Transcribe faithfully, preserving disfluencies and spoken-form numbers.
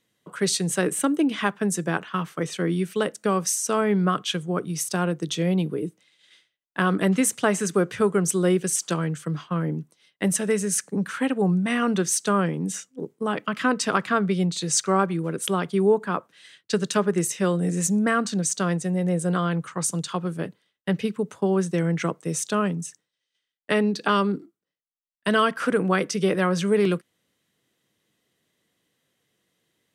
Christians say something happens about halfway through. You've let go of so much of what you started the journey with. Um, and this place is where pilgrims leave a stone from home. And so there's this incredible mound of stones. Like I can't tell, I can't begin to describe you what it's like. You walk up to the top of this hill and there's this mountain of stones and then there's an iron cross on top of it. And people pause there and drop their stones. And um, and I couldn't wait to get there. I was really looking